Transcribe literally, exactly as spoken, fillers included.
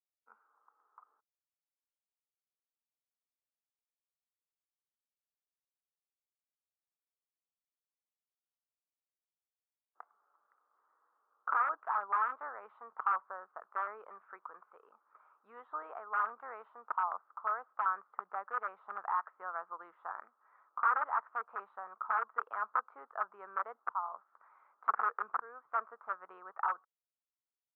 Codes are long-duration pulses that vary in frequency. Usually, a long-duration pulse corresponds to a degradation of axial resolution. Coded excitation codes the amplitudes of the emitted pulse to improve sensitivity without